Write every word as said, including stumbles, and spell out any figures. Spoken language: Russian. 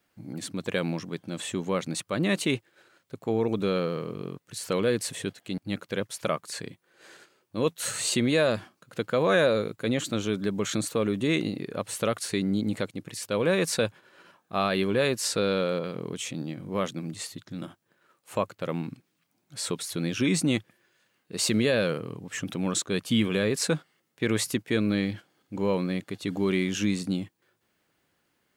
несмотря, может быть, на всю важность понятий, такого рода представляется все-таки некоторой абстракцией. Но вот семья как таковая, конечно же, для большинства людей абстракцией никак не представляется, а является очень важным действительно фактором собственной жизни. Семья, в общем-то, можно сказать, и является первостепенной, главной категорией жизни.